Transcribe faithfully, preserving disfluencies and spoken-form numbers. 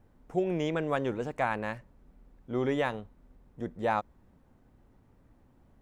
พรุ่งนี้มันวันหยุดราชการนะรู้หรือยังหยุดยาว